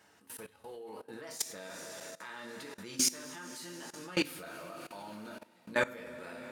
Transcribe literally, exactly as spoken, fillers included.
Fred Hall, Leicester and the Southampton Mayflower on November